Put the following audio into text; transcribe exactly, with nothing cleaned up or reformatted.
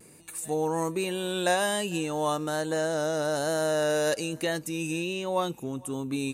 يكفر بالله وملائكته وكتبه